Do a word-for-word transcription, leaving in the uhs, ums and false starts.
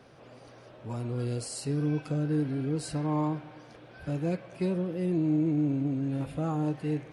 ونيسرك لليسرى فذكر إن نفعت